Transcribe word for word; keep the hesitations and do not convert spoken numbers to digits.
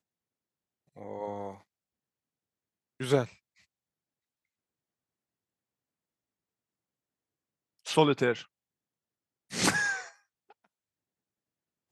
O! Güzel. Solitaire.